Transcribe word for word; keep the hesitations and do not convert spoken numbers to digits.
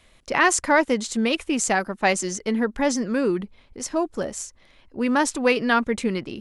To ask Carthage to make these sacrifices in her present mood is hopeless. We must await an opportunity.